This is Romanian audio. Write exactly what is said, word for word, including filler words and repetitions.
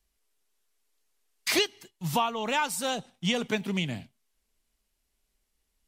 Cât valorează el pentru mine?